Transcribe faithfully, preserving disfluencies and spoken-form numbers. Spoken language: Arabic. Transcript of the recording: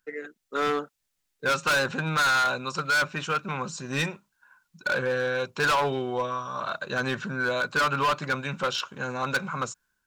اه. يا اسطى فيلم الناظر ده فيه شوية ممثلين آه، طلعوا آه، يعني في ال- طلعوا دلوقتي جامدين فشخ، يعني عندك محمد